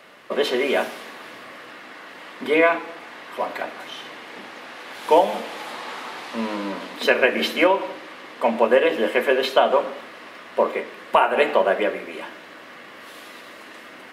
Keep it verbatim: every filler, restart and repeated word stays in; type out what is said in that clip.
De ese día llega Juan Carlos, con, mmm, se revistió con poderes de jefe de Estado porque padre todavía vivía.